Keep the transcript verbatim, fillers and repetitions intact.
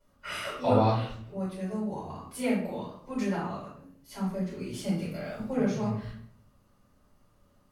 好吧。我觉得我见过不知道消费主义陷阱的人，或者说